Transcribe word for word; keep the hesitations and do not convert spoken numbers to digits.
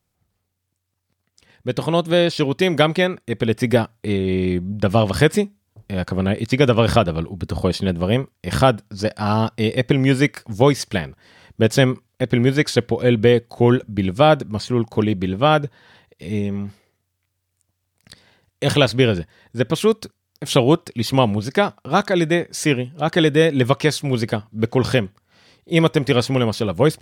בתוכנות ושירותים גם כן, אפל הציגה אה, דבר וחצי, הכוונה, הציגה דבר אחד, אבל הוא בתוכו יש שני דברים. אחד, זה ה-Apple Music Voice Plan. בעצם, Apple Music שפועל בקול בלבד, מסלול קולי בלבד. איך להסביר את זה? זה פשוט אפשרות לשמוע מוזיקה רק על ידי סירי, רק על ידי לבקש מוזיקה בקולכם. אם אתם תירשמו למשל ל-Voice